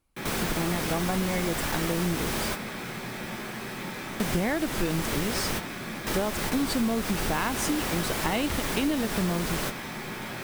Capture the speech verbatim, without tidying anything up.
brengen dan wanneer je het alleen doet. Het derde punt is dat onze motivatie, onze eigen innerlijke motivatie,